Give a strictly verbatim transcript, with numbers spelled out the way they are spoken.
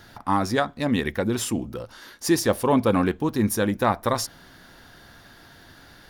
Asia e America del Sud. Se si affrontano le potenzialità tras